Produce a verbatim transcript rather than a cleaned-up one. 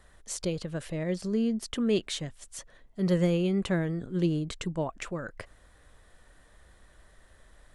State of affairs leads to makeshifts, and they in turn lead to botch work.